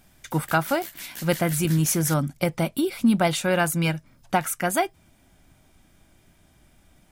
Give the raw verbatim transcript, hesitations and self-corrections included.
В кафе в этот зимний сезон это их небольшой размер, так сказать,